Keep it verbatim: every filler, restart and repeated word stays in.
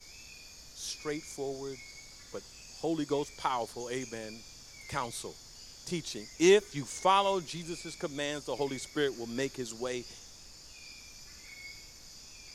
straightforward, but Holy Ghost powerful, amen, counsel, teaching. If you follow Jesus' commands, the Holy Spirit will make his way